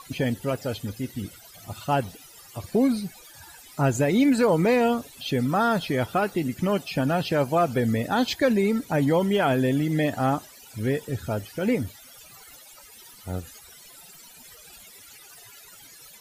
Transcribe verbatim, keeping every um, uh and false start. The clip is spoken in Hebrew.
שהאינפלציה השנתית היא אחד אחוז, אז האם זה אומר שמה שיכלתי לקנות שנה שעברה ב-מאה שקלים, היום יעלה לי מאה ואחד שקלים? אז